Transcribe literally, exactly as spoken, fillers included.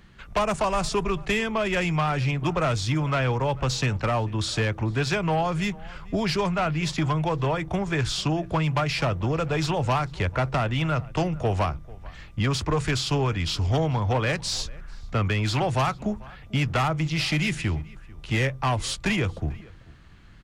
Para falar sobre o tema e a imagem do Brasil na Europa Central do século dezenove, o jornalista Ivan Godoy conversou com a embaixadora da Eslováquia, Katarina Tomková, e os professores Roman Rolets, também eslovaco, e David Širifil, que é austríaco.